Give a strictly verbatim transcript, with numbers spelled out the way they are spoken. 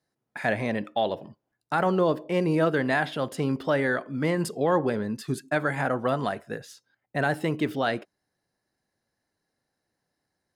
had a hand in all of them. I don't know of any other national team player, men's or women's, who's ever had a run like this. And I think if like